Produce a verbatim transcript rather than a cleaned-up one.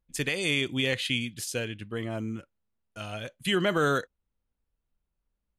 today we actually decided to bring on, uh, if you remember,